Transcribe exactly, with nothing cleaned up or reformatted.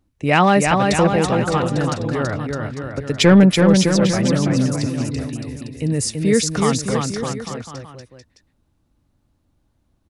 The Allies, the Allies have attacked continental Europe, Europe, Europe, but the German forces are by no means defeated in this fierce conflict.